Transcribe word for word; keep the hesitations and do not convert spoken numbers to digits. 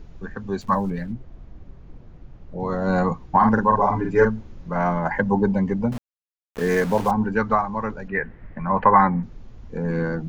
بيحبوا يسمعوا له يعني. و... وعندك برضه عمرو دياب بحبه جدا جدا. إيه برضه عمرو دياب ده على مر الأجيال، يعني هو طبعا إيه